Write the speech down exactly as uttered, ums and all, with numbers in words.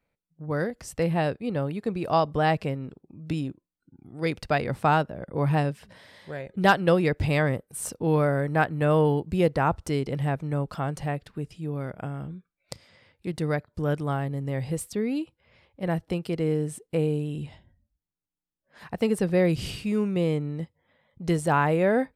works. They have, you know, you can be all black and be raped by your father, or have right. not know your parents, or not know, be adopted and have no contact with your um your direct bloodline and their history. And I think it is a I think it's a very human desire